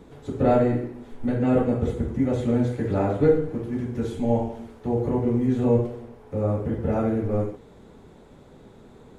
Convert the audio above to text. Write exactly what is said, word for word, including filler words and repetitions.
Se pravi, mednarodna perspektiva slovenske glasbe. Kot vidite, smo to okroglo mizo uh, pripravili v